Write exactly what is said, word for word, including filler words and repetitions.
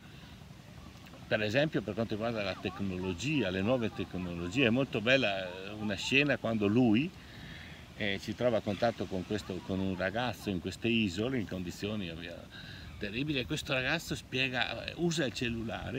Per esempio per quanto riguarda la tecnologia, le nuove tecnologie, è molto bella una scena quando lui eh, si trova a contatto con, questo, con un ragazzo in queste isole in condizioni terribili, e questo ragazzo spiega, usa il cellulare